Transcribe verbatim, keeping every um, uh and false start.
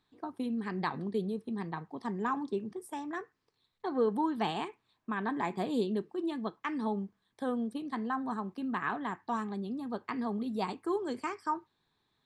Có phim hành động thì như phim hành động của Thành Long chị cũng thích xem lắm. Nó vừa vui vẻ mà nó lại thể hiện được cái nhân vật anh hùng. Thường phim Thành Long và Hồng Kim Bảo là toàn là những nhân vật anh hùng đi giải cứu người khác không.